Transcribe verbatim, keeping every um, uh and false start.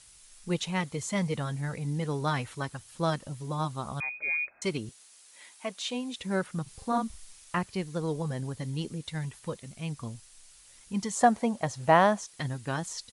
which had descended on her in middle life like a flood of lava on a city, had changed her from a plump, active little woman with a neatly turned foot and ankle into something as vast and august